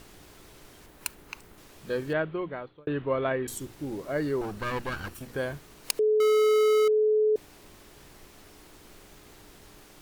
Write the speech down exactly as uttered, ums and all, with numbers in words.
Devia do gasɔ yibɔ la yi suku eye wòda ɖe ati te.